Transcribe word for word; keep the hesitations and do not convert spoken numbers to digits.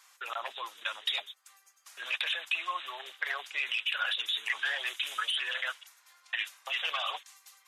ciudadano colombiano piensa. En este sentido, yo creo que mientras el señor Benedetti no sea condenado,